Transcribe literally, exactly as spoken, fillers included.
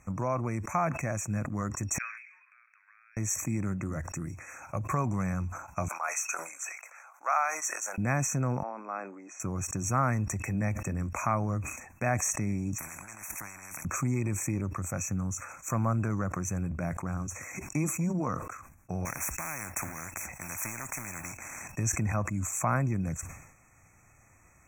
the Broadway Podcast Network to tell you about the Rise Theater Directory, a program of Maestro Music. Rise is a national online resource designed to connect and empower backstage, administrative, and creative theater professionals from underrepresented backgrounds. If you work or aspire to work in the theater community, this can help you find your next